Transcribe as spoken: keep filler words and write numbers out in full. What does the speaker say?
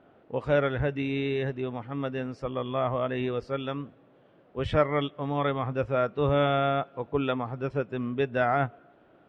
وخير الهدي هدي محمد صلى الله عليه وسلم وشر الأمور محدثاتها وكل محدثة بدعة